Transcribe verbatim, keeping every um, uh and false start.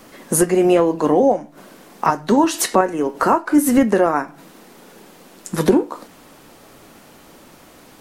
Загремел гром, а дождь полил, как из ведра. Вдруг